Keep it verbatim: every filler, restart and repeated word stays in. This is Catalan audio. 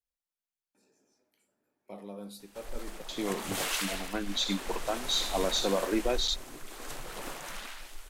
Per la densitat d'habitació i els monuments importants a les seves ribes.